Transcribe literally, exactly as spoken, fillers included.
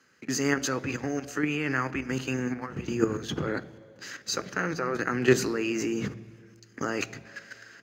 exams, I'll be home free and I'll be making more videos, but sometimes I was, I'm just lazy. Like,